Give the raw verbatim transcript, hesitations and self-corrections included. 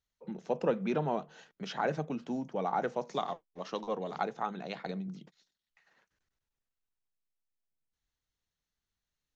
فتره كبيره ما مش عارف اكل توت، ولا عارف اطلع على شجر، ولا عارف اعمل اي حاجه من دي.